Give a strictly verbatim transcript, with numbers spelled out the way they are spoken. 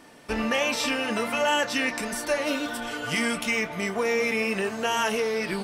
The nation of logic and state, you keep me waiting and I hate it.